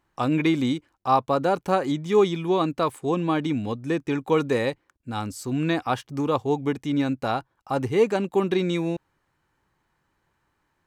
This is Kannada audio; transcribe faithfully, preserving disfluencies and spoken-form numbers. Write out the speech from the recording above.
ಅಂಗ್ಡಿಲಿ ಆ ಪದಾರ್ಥ ಇದ್ಯೋ ಇಲ್ವೋ ಅಂತ ಫೋನ್ ಮಾಡಿ ಮೊದ್ಲೇ ತಿಳ್ಕೊಳ್ದೇ ನಾನ್ ಸುಮ್ನೇ ಅಷ್ಟ್ ದೂರ ಹೋಗ್ಬಿಡ್ತೀನಿ ಅಂತ ಅದ್ಹೇಗ್ ಅನ್ಕೊಂಡ್ರಿ ನೀವು?!